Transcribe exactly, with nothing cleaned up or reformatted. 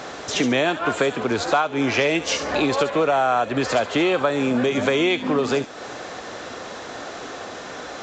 Investimento feito pelo Estado ingente em estrutura administrativa, em veículos, em